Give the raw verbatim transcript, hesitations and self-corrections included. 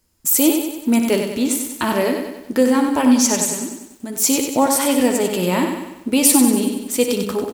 से मेटेल पिस आरो गोजाम फार्निचारजों मोनसे अर सायग्रा जायगाया बे समनि सेटिंखौ